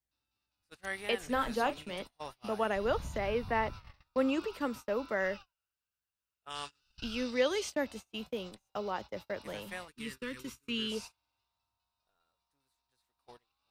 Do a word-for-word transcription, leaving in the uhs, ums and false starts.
So try again. It's not judgment, but what I will say is that when you become sober, um, you really start to see things a lot differently. You start to see